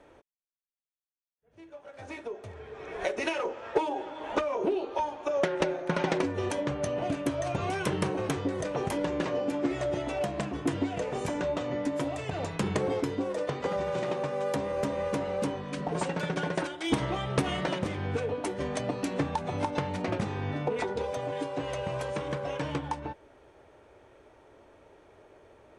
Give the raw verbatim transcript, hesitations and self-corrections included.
El dinero. Un, dos, un, dos, tres.